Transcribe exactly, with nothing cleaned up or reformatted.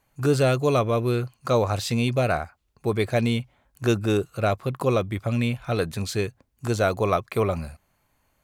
गोजा गलाबआबो गाव हारसिङै बारा, बबेखानि गोगो राफोद गलाप बिफांनि हालोदजोंसो गोजा गलाप गेवलाङो।